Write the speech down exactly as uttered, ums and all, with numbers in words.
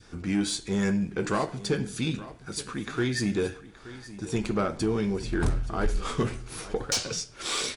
abuse in a drop of ten feet. That's pretty crazy to to think about doing with your iPhone four S.